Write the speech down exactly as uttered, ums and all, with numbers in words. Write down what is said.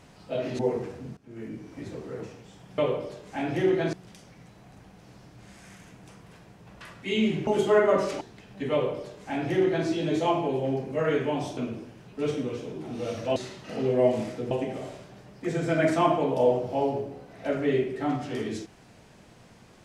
that involved doing these operations. So, and here we can see B is very much developed, and here we can see an example of very advanced and rescue vessel and uh, all around the Baltica. This is an example of how every country is